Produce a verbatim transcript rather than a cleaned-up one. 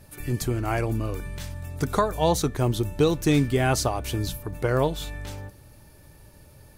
into an idle mode. The cart also comes with built-in gas options for barrels,